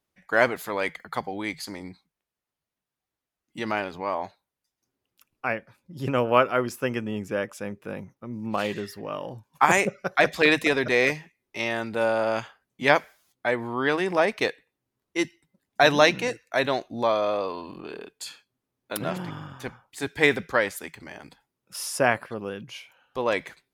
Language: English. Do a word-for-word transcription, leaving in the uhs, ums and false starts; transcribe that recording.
grab it for like a couple weeks. I mean, you might as well. I, you know what? I was thinking the exact same thing. I might as well. I, I played it the other day, and uh, yep, I really like it. It, I like it. I don't love it enough to, to to pay the price they command. Sacrilege. But like,